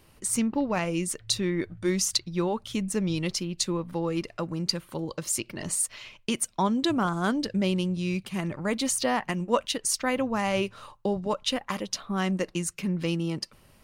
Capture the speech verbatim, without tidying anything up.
Simple ways to boost your kids' immunity to avoid a winter full of sickness. It's on demand, meaning you can register and watch it straight away or watch it at a time that is convenient